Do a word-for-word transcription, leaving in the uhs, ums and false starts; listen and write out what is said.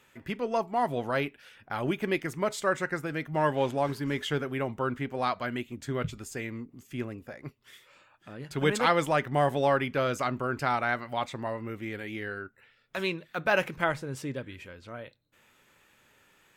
People love Marvel, right? Uh, we can make as much Star Trek as they make Marvel, as long as we make sure that we don't burn people out by making too much of the same feeling thing. Uh, yeah. To I which mean, like, I was like, Marvel already does. I'm burnt out. I haven't watched a Marvel movie in a year. I mean, a better comparison than C W shows, right?